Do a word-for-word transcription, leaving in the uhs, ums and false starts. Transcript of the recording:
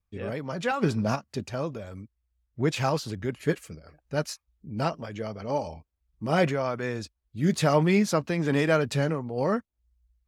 yeah. right? My job is not to tell them which house is a good fit for them. That's not my job at all. My job is, you tell me something's an eight out of ten or more,